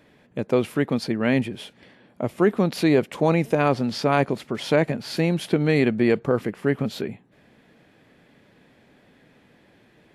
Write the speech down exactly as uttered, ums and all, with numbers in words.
at those frequency ranges. A frequency of twenty thousand cycles per second seems to me to be a perfect frequency.